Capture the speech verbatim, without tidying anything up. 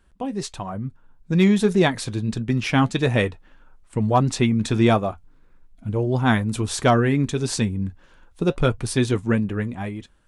By this time, the news of the accident had been shouted ahead from one team to the other, and all hands were scurrying to the scene for the purposes of rendering aid.